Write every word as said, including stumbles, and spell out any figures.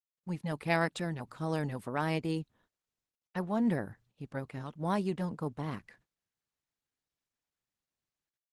We've no character, no color, no variety. I wonder," he broke out, "why you don't go back."